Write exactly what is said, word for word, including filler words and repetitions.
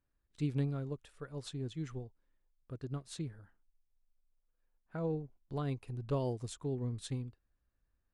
That evening I looked for Elsie as usual, but did not see her. How blank and dull the schoolroom seemed.